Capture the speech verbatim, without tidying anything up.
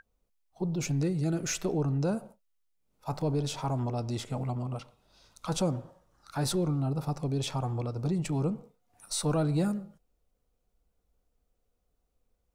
Xuddi shunday yana uchta o'rinda fatvo berish harom bo'ladi deyishgan ulamolar. Qachon, qaysi o'rinlarda fatvo berish harom bo'ladi? Birinchi o'rin, so'ralgan